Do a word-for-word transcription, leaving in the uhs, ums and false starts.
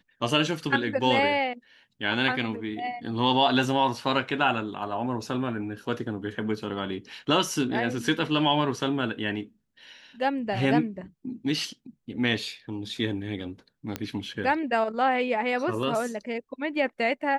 اصل انا شفته الحمد بالاجبار يعني. لله. يعني انا كانوا الحمد بي... لله. اللي هو بقى لازم اقعد اتفرج كده على على عمر وسلمى، لان اخواتي كانوا بيحبوا يتفرجوا عليه. لا بس يعني ايوه، سلسله افلام عمر وسلمى يعني جامدة هي م- جامدة. مش ماشي، هنمشيها ان هي جامده، ما فيش مشكله. جامدة والله. هي هي بص هقول خلاص. لك، هي الكوميديا بتاعتها